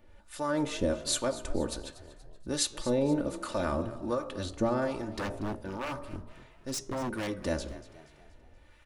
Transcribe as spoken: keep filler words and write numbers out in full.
Flying ship swept towards it. This plain of cloud looked as dry, indefinite, and rocky as any great desert.